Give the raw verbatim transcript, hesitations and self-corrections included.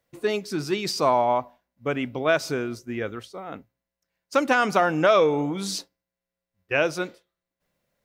He thinks is Esau, but he blesses the other son. Sometimes our nose doesn't